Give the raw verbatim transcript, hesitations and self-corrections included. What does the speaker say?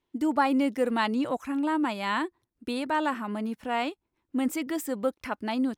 Dubai नोगोरमानि अख्रां लामाया बे बालाहामानिफ्राय मोनसे गोसो बोगथाबनाय नुथाय।